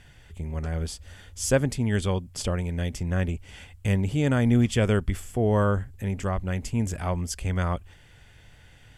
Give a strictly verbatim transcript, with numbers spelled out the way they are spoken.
When I was seventeen years old, starting in nineteen ninety, and he and I knew each other before any Drop nineteens albums came out.